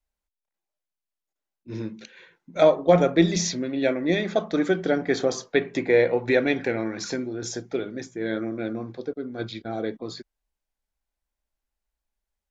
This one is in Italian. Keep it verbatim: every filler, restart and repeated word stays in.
Mhm. Ah, guarda, bellissimo Emiliano, mi hai fatto riflettere anche su aspetti che ovviamente non essendo del settore del mestiere non, non potevo immaginare così.